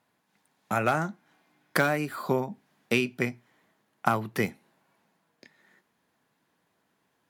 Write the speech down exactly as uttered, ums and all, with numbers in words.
Alá, kai, jo, eipe, aute.